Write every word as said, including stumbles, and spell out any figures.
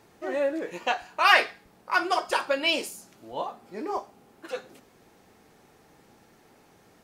Oh, yeah, do it. Hey! I'm not Japanese! What? You're not?